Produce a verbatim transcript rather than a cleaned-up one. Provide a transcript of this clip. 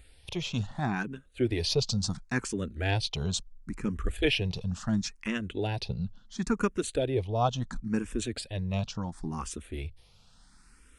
After she had, through the assistance of excellent masters, become proficient in French and Latin, she took up the study of logic, metaphysics, and natural philosophy.